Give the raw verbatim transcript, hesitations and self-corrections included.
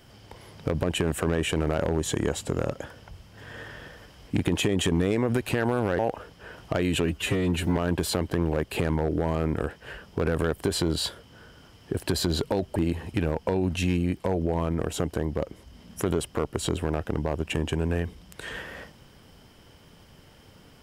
a bunch of information, and I always say yes to that. You can change the name of the camera, right? I usually change mine to something like Camo one or whatever. If this is, if this is Oakley, you know, O G zero one or something, but for this purposes, we're not going to bother changing the name.